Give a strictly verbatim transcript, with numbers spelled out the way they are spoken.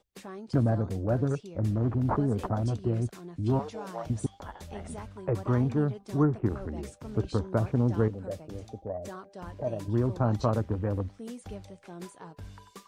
No matter the weather, emergency, or time of day, you're exactly at Grainger, we're here for you with professional grade industrial supplies and real-time product availability. Please give the thumbs up.